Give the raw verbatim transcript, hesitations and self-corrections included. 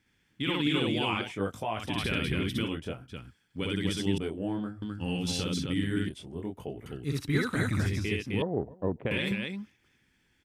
You don't need a watch or a clock to tell you it's Miller time. Weather gets a little bit warmer. All of a sudden, the beer gets a little colder. It's beer cracking season. Whoa, okay.